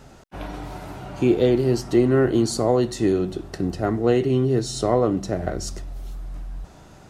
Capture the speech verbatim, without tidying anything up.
He ate his dinner in solitude, contemplating his solemn task.